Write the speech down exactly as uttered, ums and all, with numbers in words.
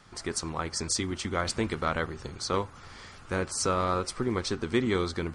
Let's get some likes and see what you guys think about everything. So that's uh, that's pretty much it. The video is going to